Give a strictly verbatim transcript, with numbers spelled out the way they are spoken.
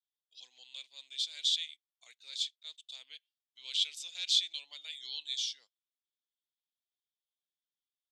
hormonlar falan değişiyor. Her şey arkadaşlıktan tut abi. Bir başarısı her şey normalden yoğun yaşıyor.